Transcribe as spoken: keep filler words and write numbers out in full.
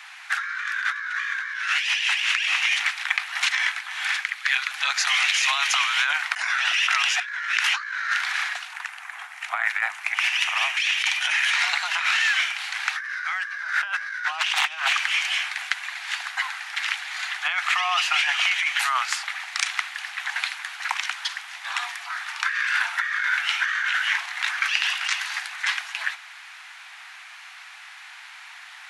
Yeah, the ducks on the slots over there. Yeah, the girls. Why that came in for us? Birds in the feathers fly together. They're crows, so they're keeping crows.